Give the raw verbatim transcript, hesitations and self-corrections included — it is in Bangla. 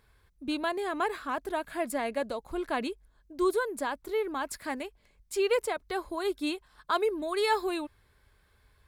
বিমানে আমার হাত রাখার জায়গা দখলকারী দুজন যাত্রীর মাঝখানে চিঁড়েচ্যাপ্টা হয়ে গিয়ে আমি মরিয়া হয়ে উঠেছিলাম।